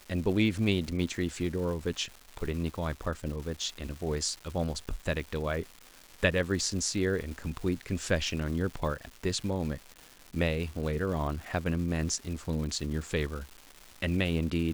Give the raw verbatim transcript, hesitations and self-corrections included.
And believe me, Dmitry Fyodorovich, put in Nikolai Parfenovich in a voice of almost pathetic delight, that every sincere and complete confession on your part at this moment may, later on, have an immense influence in your favor, and may indeed